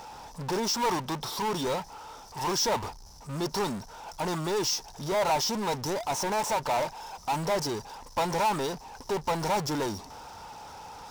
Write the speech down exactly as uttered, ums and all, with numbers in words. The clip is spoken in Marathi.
ग्रीष्म ऋतूत सूर्य वृषभ, मिथुन आणि मेष या राशींमध्ये असण्याचा काळ अंदाजे पंधरा मे ते पंधरा जुलै.